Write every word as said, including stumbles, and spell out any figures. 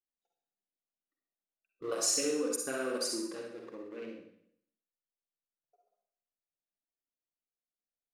La seu està a la ciutat de Port Wayne.